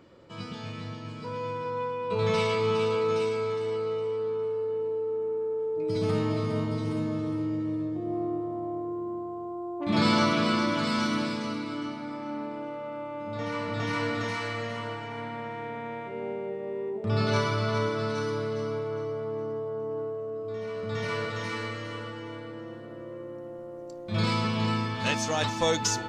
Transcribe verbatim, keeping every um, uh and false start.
That's right, folks.